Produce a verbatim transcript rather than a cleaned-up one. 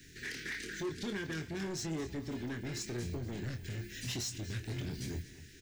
Furtuna de aplauze e pentru dumneavoastră, o venată și stimată doamnă.